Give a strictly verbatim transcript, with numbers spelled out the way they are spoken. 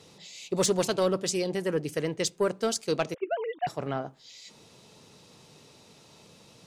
Y, por supuesto, a todos los presidentes de los diferentes puertos que hoy participan en la jornada.